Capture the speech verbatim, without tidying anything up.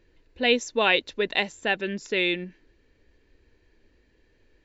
Place white with S seven soon.